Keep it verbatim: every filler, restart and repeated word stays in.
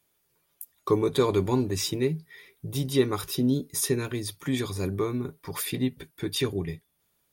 Comme auteur de bande dessinée, Didier Martini scénarise plusieurs albums pour Philippe Petit-Roulet.